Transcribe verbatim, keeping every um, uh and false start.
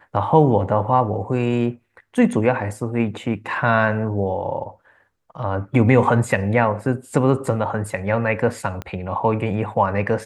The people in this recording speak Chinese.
然后我的话，我会最主要还是会去看我呃有没有很想要，是是不是真的很想要那个商品，然后愿意花那个